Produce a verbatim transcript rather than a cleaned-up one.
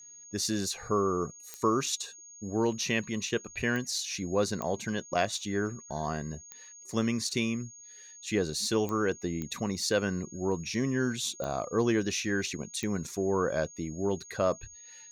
This is her first World Championship appearance. She was an alternate last year on Fleming's team. She has a silver at the twenty-seven World Juniors. Uh, earlier this year, she went two and four at the World Cup